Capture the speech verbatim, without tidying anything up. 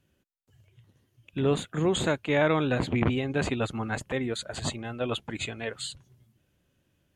Los Rus saquearon las viviendas y los monasterios, asesinando a los prisioneros.